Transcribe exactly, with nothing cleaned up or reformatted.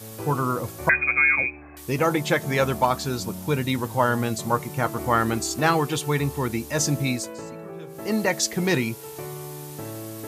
quarter of profit. They'd already checked the other boxes, liquidity requirements, market cap requirements. Now we're just waiting for the S and P's secretive index committee